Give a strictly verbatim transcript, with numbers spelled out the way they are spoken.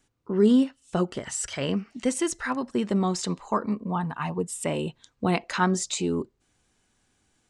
refocus, okay? This is probably the most important one, I would say, when it comes to